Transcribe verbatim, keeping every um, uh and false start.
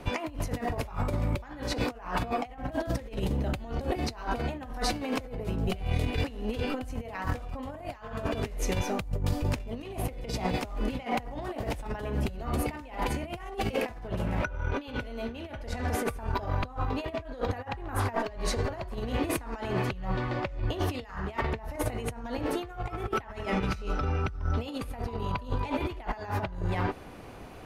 A inizio tempo fa, quando il cioccolato era un prodotto d'élite, molto pregiato e non facilmente reperibile, quindi considerato come un regalo molto prezioso. Nel millesettecento diventa comune per San Valentino scambiarsi regali e cartoline, mentre nel milleottocentosessantotto viene prodotta la prima scatola di cioccolatini di San Valentino. In Finlandia la festa di San Valentino è dedicata agli amici. Negli Stati Uniti è dedicata alla famiglia.